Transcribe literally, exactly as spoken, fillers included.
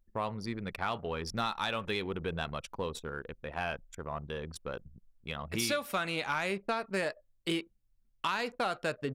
problems even the Cowboys. Not, I don't think it would have been that much closer if they had Trevon Diggs, but you know, he... It's so funny. I thought that it. I thought that the